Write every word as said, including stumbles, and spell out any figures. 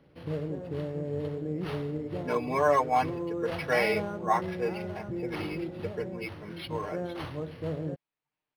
Nomura wanted to portray Roxas activities differently from Sora's.